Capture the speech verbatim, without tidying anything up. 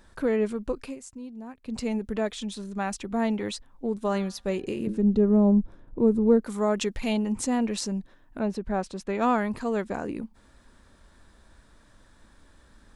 Creative, a bookcase need not contain the productions of the master binders, old volumes by Yves de Rome, or the work of Roger Payne and Sanderson, unsurpassed as they are in color value.